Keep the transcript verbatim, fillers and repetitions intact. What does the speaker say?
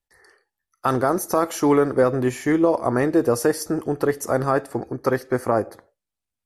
An Ganztagsschulen werden die Schüler am Ende der sechsten Unterrichtseinheit vom Unterricht befreit.